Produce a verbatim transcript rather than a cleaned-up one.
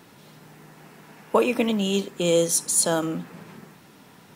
What you're going to need is some